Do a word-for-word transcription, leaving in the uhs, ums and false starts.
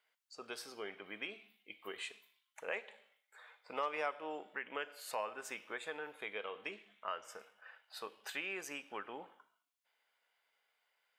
So this is going to be the equation, right? So now we have to pretty much solve this equation and figure out the answer. So three is equal to